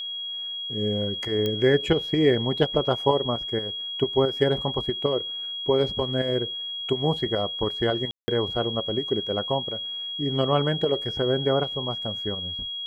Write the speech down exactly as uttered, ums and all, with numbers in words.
Eh, que de hecho sí, en muchas plataformas que tú puedes, si eres compositor, puedes poner tu música por si alguien quiere usar una película y te la compra. Y normalmente lo que se vende ahora son más canciones.